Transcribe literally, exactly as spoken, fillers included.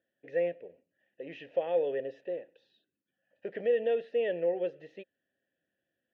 example that you should follow in his steps, who committed no sin nor was deceived.